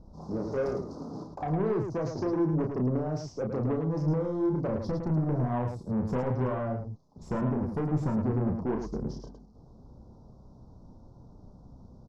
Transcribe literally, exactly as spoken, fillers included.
Okay. I'm really frustrated with the mess that the rain has made, but I checked into the house and it's all dry, so I'm going to focus on getting the porch finished.